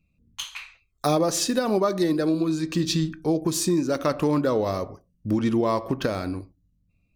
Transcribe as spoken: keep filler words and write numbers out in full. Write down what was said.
Abasiraamu bagenda mu muzikiti okusinza Katonda waabwe buli Lwakutaano.